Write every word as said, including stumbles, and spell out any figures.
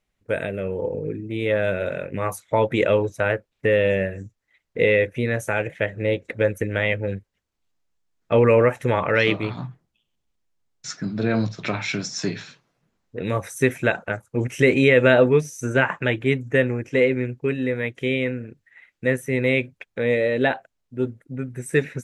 بقى لو ليا مع صحابي أو ساعات آه، آه، في ناس عارفة هناك بنزل معاهم، أو لو رحت مع قرايبي. بصراحة اسكندرية ما تطرحش في الصيف. ما في الصيف لأ، وبتلاقيها بقى بص زحمة جدا، وتلاقي من كل مكان ناس هناك. آه، لأ، ضد ضد الصيف